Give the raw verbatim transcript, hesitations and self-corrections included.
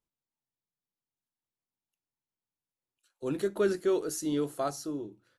A única coisa que eu, assim, eu faço.